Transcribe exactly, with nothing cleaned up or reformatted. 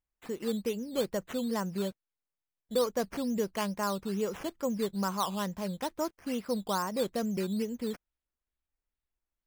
sự yên tĩnh để tập trung làm việc. Độ tập trung được càng cao thì hiệu suất công việc mà họ hoàn thành càng tốt khi không quá để tâm đến những thứ